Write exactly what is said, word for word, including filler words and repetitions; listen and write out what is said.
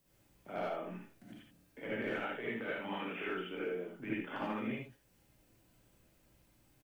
Um, and, and I think that monitors the, the economy.